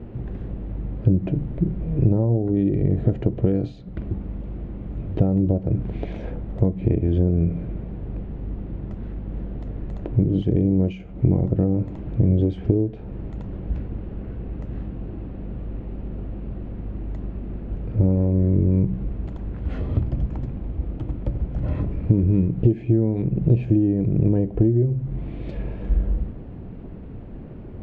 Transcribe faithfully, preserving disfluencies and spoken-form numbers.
and now we have to press done button. Okay, then put the image macro in this field um, mm-hmm. if you if we make preview